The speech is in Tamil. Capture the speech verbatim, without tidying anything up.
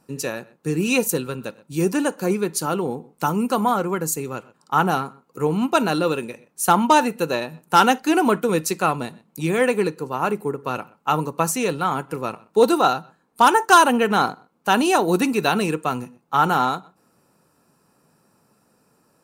பெரிய செல்வந்தர். எதுல கை வச்சாலும் தங்கமா அறுவடை செய்வார். ஆனா ரொம்ப நல்லவருங்க. சம்பாதித்தத தனக்குன்னு மட்டும் வச்சுக்காம ஏழைகளுக்கு வாரி கொடுப்பாராம். அவங்க பசியெல்லாம் ஆற்றுவாராம். பொதுவா பணக்காரங்கன்னா தனியா ஒதுங்கிதானே இருப்பாங்க. ஆனா